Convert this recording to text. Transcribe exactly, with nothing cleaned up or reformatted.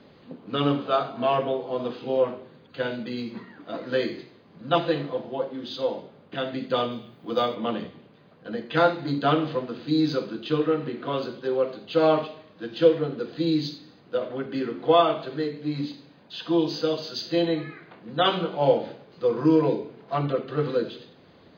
None of that marble on the floor can be uh, laid. Nothing of what you saw can be done without money. And it can't be done from the fees of the children, because if they were to charge the children the fees that would be required to make these schools self-sustaining, none of the rural underprivileged